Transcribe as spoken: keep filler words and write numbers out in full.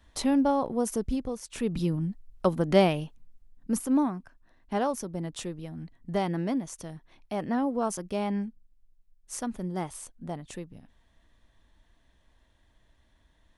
Turnbull was the People's Tribune of the day. Mister Monk had also been a tribune, then a minister, and now was again something less than a tribune.